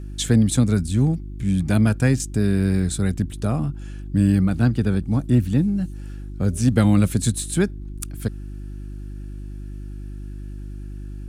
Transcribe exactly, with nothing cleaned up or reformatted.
Je fais une émission de radio, puis dans ma tête, c'était, ça aurait été plus tard. Mais madame qui est avec moi, Evelyne, a dit, ben on l'a fait tout de suite. Fait